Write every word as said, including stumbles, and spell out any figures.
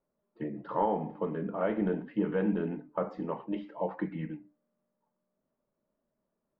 Den Traum von den eigenen vier Wänden hat sie noch nicht aufgegeben.